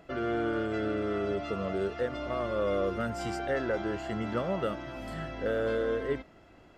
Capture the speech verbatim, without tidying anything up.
le, comment, le M A vingt-six L là, de chez Midland. Euh, et